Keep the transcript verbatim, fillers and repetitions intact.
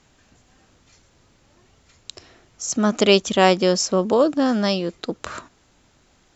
смотреть радио свобода на ютуб